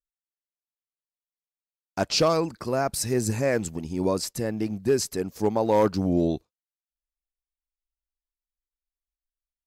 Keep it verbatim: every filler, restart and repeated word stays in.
A child claps his hands when he was standing distant from a large wall.